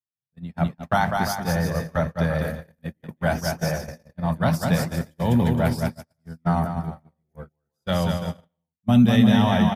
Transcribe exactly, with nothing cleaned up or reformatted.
Then you have a practice day or prep day, maybe a rest day. And on rest day, you're totally resting. You're not doing work. So Monday now, I